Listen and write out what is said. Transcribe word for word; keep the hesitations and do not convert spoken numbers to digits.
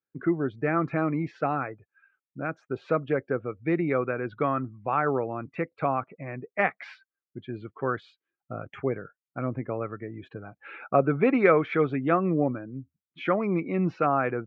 Vancouver's downtown east side. That's the subject of a video that has gone viral on TikTok and X, which is, of course, uh, Twitter. I don't think I'll ever get used to that. Uh, the video shows a young woman showing the inside of